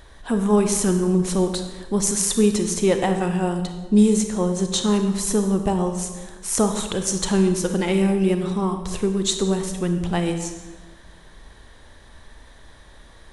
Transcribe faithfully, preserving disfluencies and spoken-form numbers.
Her voice, Sir Norman thought, was the sweetest he had ever heard, musical as a chime of silver bells, soft as the tones of an Aeolian harp through which the west wind plays.